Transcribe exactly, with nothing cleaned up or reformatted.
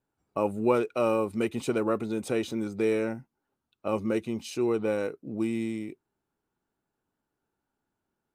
of what of making sure that representation is there, of making sure that we